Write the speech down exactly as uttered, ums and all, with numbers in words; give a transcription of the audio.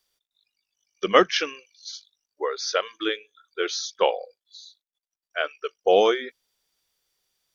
The merchants were assembling their stalls, and the boy